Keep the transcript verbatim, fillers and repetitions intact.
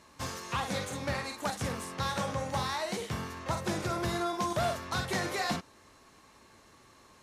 I hear too many questions, I don't know why. I think I'm in a movie I can't get.